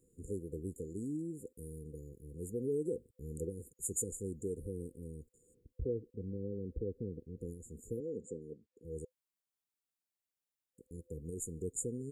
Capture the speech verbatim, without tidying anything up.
completed a week of leave, and uh, um, it's been really good. Um, the wife successfully did her uh, port, the Maryland portion of the Appalachian Trail, and so I was at the Mason-Dixon